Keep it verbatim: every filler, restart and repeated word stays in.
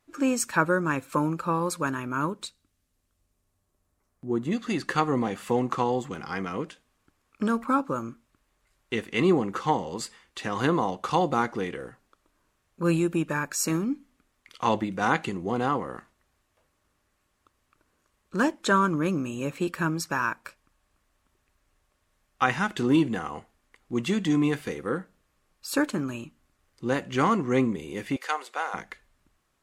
Please cover my phone calls when I'm out? Would you please cover my phone calls when I'm out? No problem. If anyone calls, tell him I'll call back later. Will you be back soon? I'll be back in one hour. Let John ring me if he comes back. I have to leave now. Would you do me a favor? Certainly. Let John ring me if he comes back.